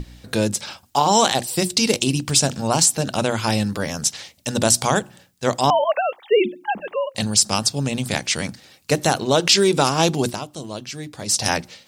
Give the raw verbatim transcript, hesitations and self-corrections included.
goods, all at fifty to eighty percent less than other high-end brands. And the best part? They're all and responsible manufacturing. Get that luxury vibe without the luxury price tag.